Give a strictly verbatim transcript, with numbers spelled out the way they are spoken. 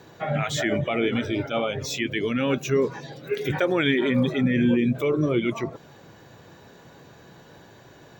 hace un par de meses estaba en siete coma ocho. Estamos en, en el entorno del ocho.